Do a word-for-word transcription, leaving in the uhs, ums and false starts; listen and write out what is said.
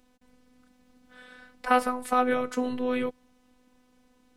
他曾发表众多有